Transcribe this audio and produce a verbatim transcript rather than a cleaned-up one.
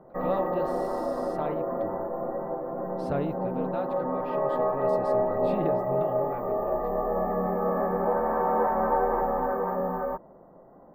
Cláudia Saito. Saito, é verdade que a paixão só dura sessenta dias? Não, não é verdade.